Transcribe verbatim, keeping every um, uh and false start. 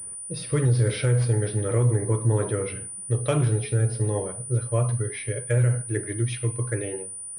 Сегодня завершается Международный год молодежи, но также начинается новая, захватывающая эра для грядущего поколения.